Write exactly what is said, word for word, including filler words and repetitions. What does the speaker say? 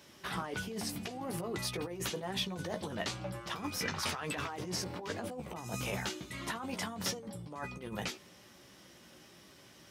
hide his four votes to raise the national debt limit. Thompson's trying to hide his support of Obamacare. Tommy Thompson, Mark Newman.